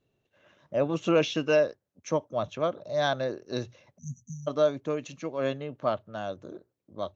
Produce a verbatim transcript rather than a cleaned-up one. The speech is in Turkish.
E, bu süreçte de çok maç var. Yani, eee, Victor için çok önemli bir partnerdi. Bak